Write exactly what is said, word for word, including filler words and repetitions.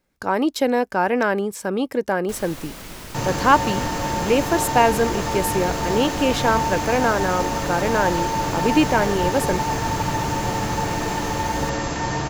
कानिचन कारणानि समीकृतानि सन्ति, तथापि ब्लेफ़रस्पाज़म् इत्यस्य अनेकेषां प्रकरणानां कारणानि अविदितानि एव सन्ति।